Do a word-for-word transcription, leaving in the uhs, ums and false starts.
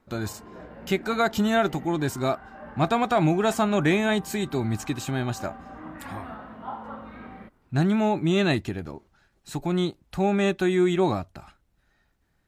です。結果が気になるところですが、またまたもぐらさんの恋愛ツイートを見つけてしまいました。はあ、何も見えないけれど、そこに透明という色があった。